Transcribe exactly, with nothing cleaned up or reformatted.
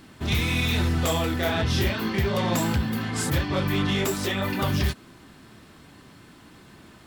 Один только чемпион, свет победил всех нам жизнь.